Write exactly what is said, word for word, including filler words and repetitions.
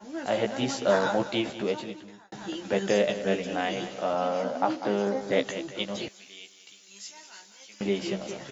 I had this uh, motive to actually do better and well in life uh, after that, you know, humiliation.